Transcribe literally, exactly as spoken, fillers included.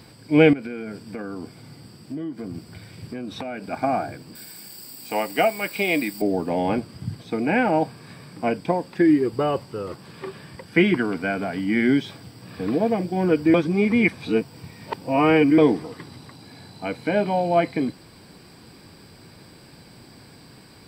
limited their moving inside the hive. So I've got my candy board on. So now I'd talk to you about the feeder that I use. And what I'm going to do is need it on over. I fed all I can